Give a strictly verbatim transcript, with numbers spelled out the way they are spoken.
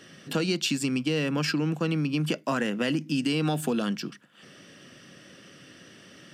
تا یه چیزی میگه ما شروع میکنیم میگیم که آره ولی ایده ما فلان جور.